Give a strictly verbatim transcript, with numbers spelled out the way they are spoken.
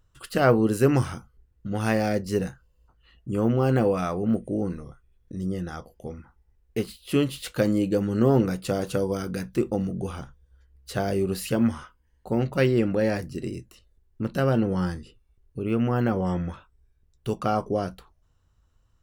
Kukyaburize muha muha yagira nyowe omwana waawe omukundwa ninye nakukoma. Ekicuncu kikanyiga munonga kyacha rwagati omuguha kyayurusya muha konka yembwa yagira eti mutabani wange ori omwana wa muha tokakwatwa.